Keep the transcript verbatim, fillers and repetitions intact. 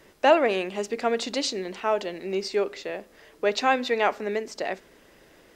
Bell ringing has become a tradition in Howden in East Yorkshire, where chimes ring out from the minster every